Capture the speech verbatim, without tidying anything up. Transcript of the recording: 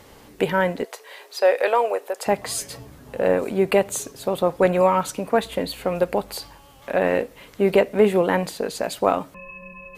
behind it. So along with the text, uh, you get sort of, when you are asking questions from the bot, uh, you get visual answers as well.